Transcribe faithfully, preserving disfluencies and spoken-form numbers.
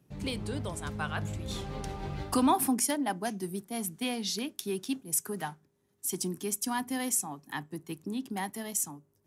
les deux dans un parapluie. Comment fonctionne la boîte de vitesse D S G qui équipe les Skoda? C'est une question intéressante, un peu technique mais intéressante.